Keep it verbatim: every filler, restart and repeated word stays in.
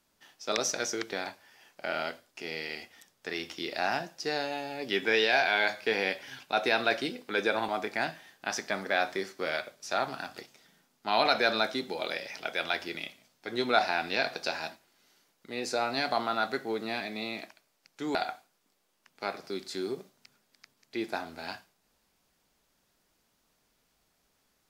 Selesai sudah. Oke, tricky aja gitu ya. Oke, latihan lagi belajar matematika asik dan kreatif bersama Apik. Mau latihan lagi? Boleh. Latihan lagi nih. Penjumlahan ya, pecahan. Misalnya Paman Apik punya ini dua per tujuh ditambah